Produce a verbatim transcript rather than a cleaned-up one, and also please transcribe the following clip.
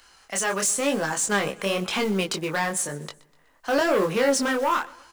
As I was saying last night, they intend me to be ransomed. Hello, here's my watch.